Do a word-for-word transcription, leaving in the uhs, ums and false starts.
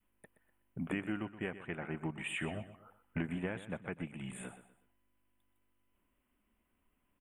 Développé après la Révolution, le village n'a pas d'église.